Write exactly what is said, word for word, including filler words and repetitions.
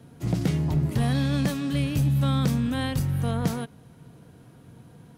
Om kvällen blir för mörk för